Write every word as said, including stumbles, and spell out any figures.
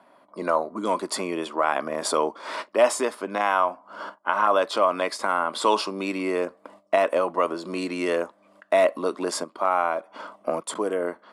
you know, we're going to continue this ride, man. So that's it for now. I'll holler at y'all next time. Social media, at L Brothers Media, at Look Listen Pod on Twitter.